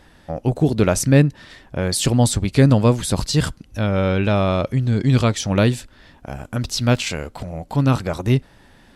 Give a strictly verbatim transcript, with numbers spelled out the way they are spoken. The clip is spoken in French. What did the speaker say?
Au cours de la semaine, euh, sûrement ce week-end, on va vous sortir euh, la, une, une réaction live, euh, un petit match qu'on, qu'on a regardé.